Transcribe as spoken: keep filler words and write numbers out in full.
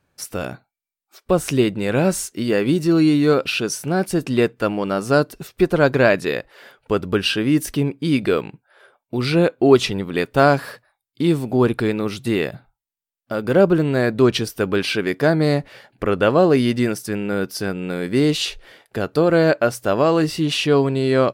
В последний раз я видел ее шестнадцать лет тому назад в Петрограде под большевистским игом, уже очень в летах и в горькой нужде. Ограбленная дочисто большевиками, продавала единственную ценную вещь, которая оставалась еще у нее